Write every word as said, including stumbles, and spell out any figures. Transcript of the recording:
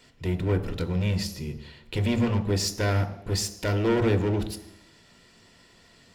dei due protagonisti che vivono questa, questa loro evoluzione